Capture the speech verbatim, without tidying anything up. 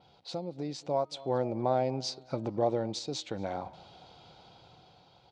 Some of these thoughts were in the minds of the brother and sister now.